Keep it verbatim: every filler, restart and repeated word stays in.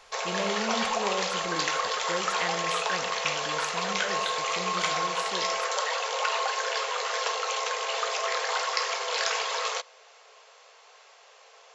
We may lean towards the belief that great animal strength may be a sound base for changes of all sorts.